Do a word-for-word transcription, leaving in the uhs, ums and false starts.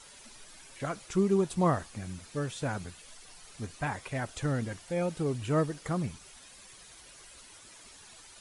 shot true to its mark, and the first savage, with back half turned, had failed to observe it coming.